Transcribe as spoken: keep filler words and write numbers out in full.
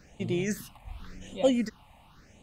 Yes. Oh, you did.